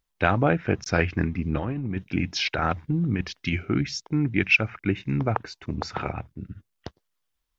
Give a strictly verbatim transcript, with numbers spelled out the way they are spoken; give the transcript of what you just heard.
Dabei verzeichnen die neuen Mitgliedstaaten mit die höchsten wirtschaftlichen Wachstumsraten.